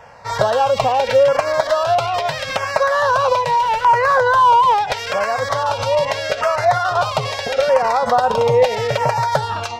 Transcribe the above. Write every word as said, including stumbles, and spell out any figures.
দয়ার সাগর দয়ার সাগর আমারে